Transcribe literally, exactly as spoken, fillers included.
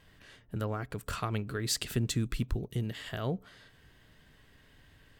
and the lack of common grace given to people in hell.